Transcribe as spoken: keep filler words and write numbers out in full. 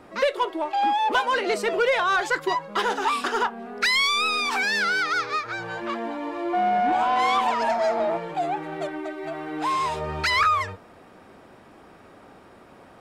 Détrompe-toi. Maman les laissait brûler à chaque fois.